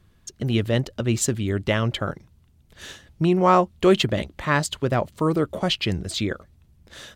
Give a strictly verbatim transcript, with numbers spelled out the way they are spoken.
in the event of a severe downturn. Meanwhile, Deutsche Bank passed without further question this year.